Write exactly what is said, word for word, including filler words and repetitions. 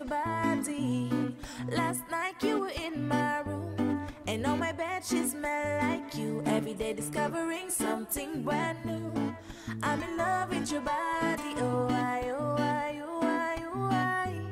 Body. Last night you were in my room, and on my bed she smell like you. Every day discovering something brand new. I'm in love with your body, oh I, oh I, oh I.